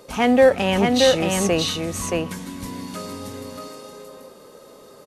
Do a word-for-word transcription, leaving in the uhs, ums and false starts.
Tender and Tender juicy. And juicy.